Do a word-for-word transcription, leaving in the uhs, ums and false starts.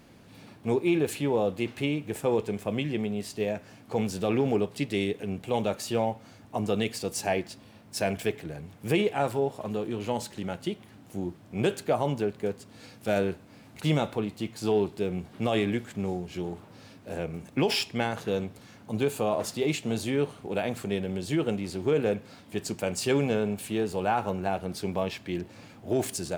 No elf Joer D P gefauertem Familienminister kommen se der Lomo op die Idee en Plan d'Action an der nächster Zeit zu entwickeln. Wie awoch an der Urgenzklimatik, wo net gehandelt gëtt, weil Klimapolitik soll dem neue Lückno jo ähm, Lucht machen, an dürfer als die echt mesure oder eng von den mesuren die sie holen für Subventionen für Solaranlagen zum Beispiel rufzusetzen.